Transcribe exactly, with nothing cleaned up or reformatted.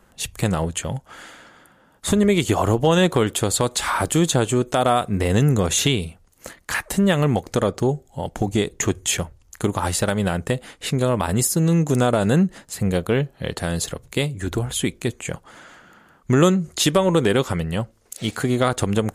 쉽게 나오죠. 손님에게 여러 번에 걸쳐서 자주 자주 따라내는 것이 같은 양을 먹더라도 보기에 좋죠. 그리고 아, 이 사람이 나한테 신경을 많이 쓰는구나라는 생각을 자연스럽게 유도할 수 있겠죠. 물론 지방으로 내려가면요. 이 크기가 점점